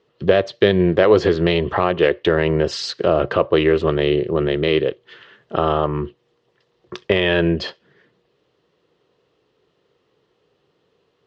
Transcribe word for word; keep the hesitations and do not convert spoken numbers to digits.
that's been that was his main project during this uh, couple of years when they when they made it, um, and